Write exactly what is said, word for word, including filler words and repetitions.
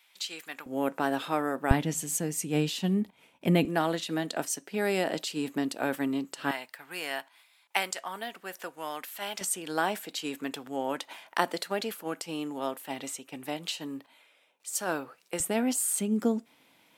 Achievement Award by the Horror Writers Association in acknowledgement of superior achievement over an entire career, and honoured with the World Fantasy Life Achievement Award at the twenty fourteen World Fantasy Convention. So, is there a single